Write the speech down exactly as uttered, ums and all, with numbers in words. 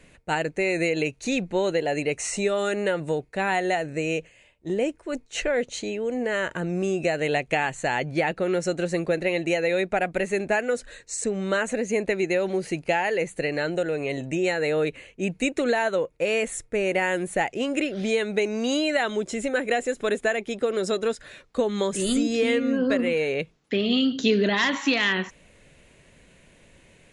parte del equipo de la dirección vocal de Lakewood Church y una amiga de la casa. Ya con nosotros se encuentra en el día de hoy para presentarnos su más reciente video musical, estrenándolo en el día de hoy y titulado Esperanza. Ingrid, bienvenida. Muchísimas gracias por estar aquí con nosotros como Thank siempre. You. Thank you. Gracias.